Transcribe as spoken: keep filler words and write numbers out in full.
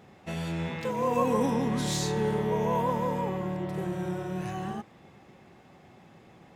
都是我的